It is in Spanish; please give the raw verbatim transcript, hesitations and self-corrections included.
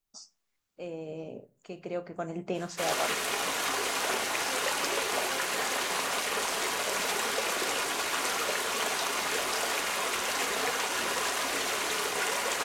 eh, que creo que con el té no se da tanto.